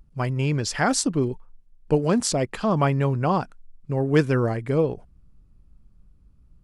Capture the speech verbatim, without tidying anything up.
My name is Hassebu, but whence I come I know not, nor whither I go.